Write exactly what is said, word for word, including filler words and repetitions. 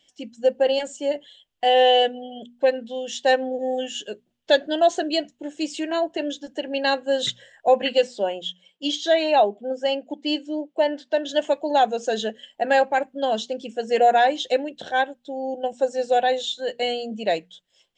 tipo de aparência um, quando estamos... Portanto, no nosso ambiente profissional temos determinadas obrigações. Isto já é algo que nos é incutido quando estamos na faculdade, ou seja, a maior parte de nós tem que ir fazer orais, é muito raro tu não fazeres orais em direito.